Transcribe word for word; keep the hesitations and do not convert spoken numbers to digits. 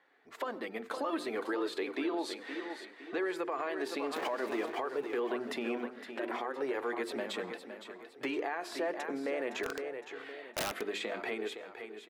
funding and closing of real estate deals. There is the behind-the-scenes part of the apartment building team that hardly ever gets mentioned. The asset manager. After the champagne is